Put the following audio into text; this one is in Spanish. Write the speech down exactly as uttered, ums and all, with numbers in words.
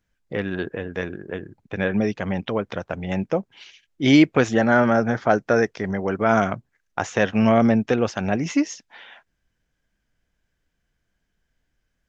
el, el del el tener el medicamento o el tratamiento. Y pues ya nada más me falta de que me vuelva a hacer nuevamente los análisis